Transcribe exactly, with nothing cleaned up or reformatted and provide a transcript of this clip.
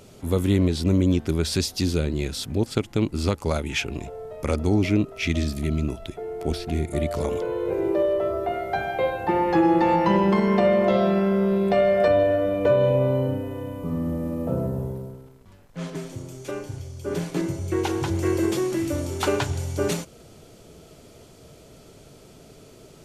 во время знаменитого состязания с Моцартом за клавишами. Продолжим через две минуты после рекламы.